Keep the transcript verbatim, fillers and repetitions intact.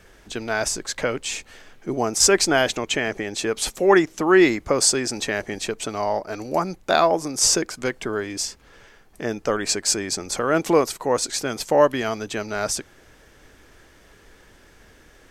gymnastics coach who won six national championships, forty-three postseason championships in all, and one thousand six victories in thirty-six seasons. Her influence, of course, extends far beyond the gymnastics.